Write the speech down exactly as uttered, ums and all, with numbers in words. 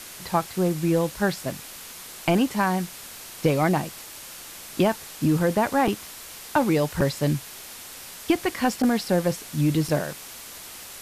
talk to a real person. Anytime, day or night. Yep, you heard that right. A real person. Get the customer service you deserve.